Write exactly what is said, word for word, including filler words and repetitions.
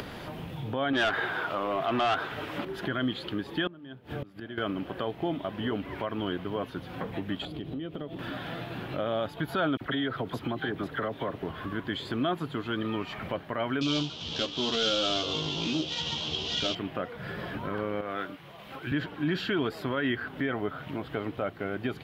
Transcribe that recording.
Баня, она с керамическими стенами, с деревянным потолком, объем парной двадцать кубических метров. Специально приехал посмотреть на скоропарку две тысячи семнадцать, уже немножечко подправленную, которая, ну, скажем так, лишилась своих первых, ну, скажем так, детских